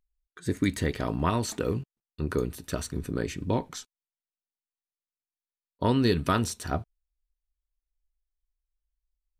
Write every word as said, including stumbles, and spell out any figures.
Because if we take our milestone and go into the task information box, on the advanced tab,